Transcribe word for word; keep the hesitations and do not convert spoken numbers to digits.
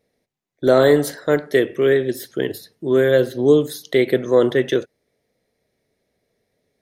Lions hunt their prey with sprints, whereas wolves take advantage of